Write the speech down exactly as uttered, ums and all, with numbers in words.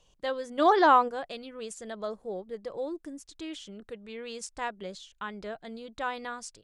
There was no longer any reasonable hope that the old constitution could be re-established under a new dynasty.